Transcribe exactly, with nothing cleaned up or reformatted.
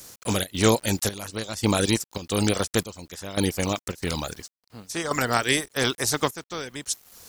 Hombre, yo entre Las Vegas y Madrid, con todos mis respetos, aunque se hagan IFEMA, prefiero Madrid. Sí, hombre, Madrid el, es el concepto de V I Ps